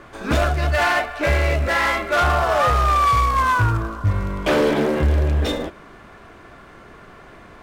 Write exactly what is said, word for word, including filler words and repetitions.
Look at that caveman go!